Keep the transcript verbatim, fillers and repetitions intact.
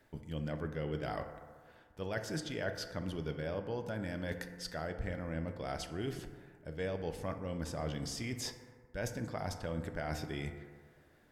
you'll never go without. The Lexus G X comes with available dynamic sky panorama glass roof, available front row massaging seats, best-in-class towing capacity,